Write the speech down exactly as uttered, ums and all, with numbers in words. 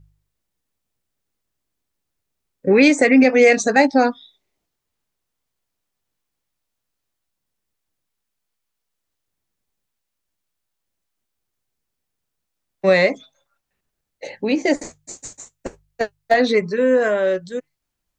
Oui, salut Gabriel, ça va et toi? Ouais, oui, c'est ça. J'ai deux, euh, deux.